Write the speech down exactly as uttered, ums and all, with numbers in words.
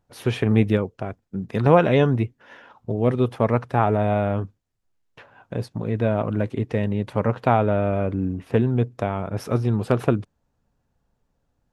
السوشيال ميديا وبتاعت اللي هو الايام دي. وبرضه اتفرجت على، اسمه ايه ده، اقول لك ايه تاني، اتفرجت على الفيلم بتاع، قصدي المسلسل